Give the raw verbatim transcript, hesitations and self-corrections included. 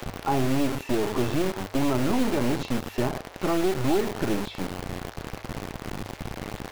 Ha inizio così una lunga amicizia tra le due attrici.